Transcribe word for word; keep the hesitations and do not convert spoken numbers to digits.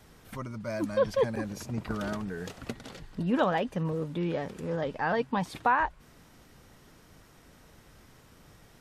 foot of the bed, and I just kind of had to sneak around her. You don't like to move, do you? You're like, I like my spot.